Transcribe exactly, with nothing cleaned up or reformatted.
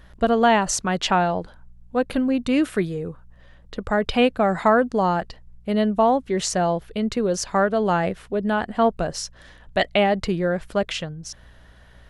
But alas, my child, what can we do for you? To partake our hard lot and involve yourself into as hard a life would not help us, but add to your afflictions.